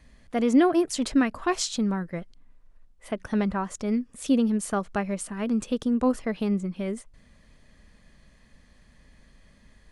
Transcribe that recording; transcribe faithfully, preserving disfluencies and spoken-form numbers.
"That is no answer to my question, Margaret," said Clement Austin, seating himself by her side and taking both her hands in his.